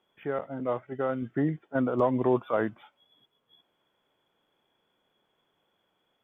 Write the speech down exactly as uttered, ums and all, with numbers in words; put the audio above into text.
Asia and Africa in fields and along roadsides.